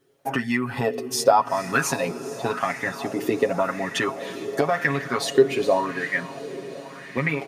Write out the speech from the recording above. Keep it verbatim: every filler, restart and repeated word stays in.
After you hit stop on listening to the podcast, you'll be thinking about it more too. Go back and look at those scriptures all over again. Let me